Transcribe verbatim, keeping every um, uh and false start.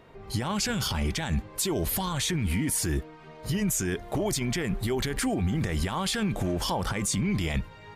崖山海战就发生于此，因此古井镇有着著名的崖山古炮台景点。